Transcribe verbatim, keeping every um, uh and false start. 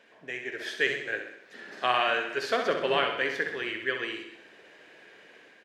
negative statement. Uh, the Sons of Belial basically really